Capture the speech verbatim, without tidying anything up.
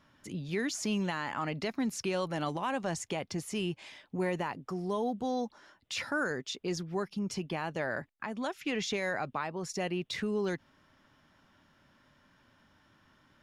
You're seeing that on a different scale than a lot of us get to see, where that global church is working together. I'd love for you to share a Bible study tool or